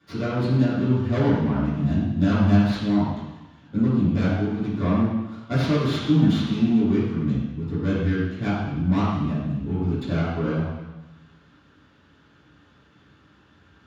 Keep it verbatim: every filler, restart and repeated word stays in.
So that I was in that little hell of mine again, now half swamped. And looking back over the gunwale, I saw the schooner steaming away from me, with the red-haired captain mocking at me over the taffrail.